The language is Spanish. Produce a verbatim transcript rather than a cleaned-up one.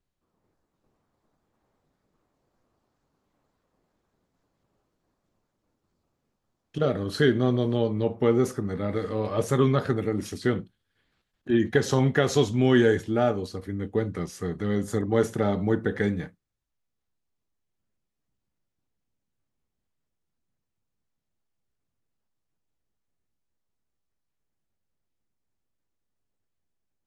Claro, sí, no, no, no, no puedes generar o hacer una generalización. Y que son casos muy aislados, a fin de cuentas, eh, debe ser muestra muy pequeña.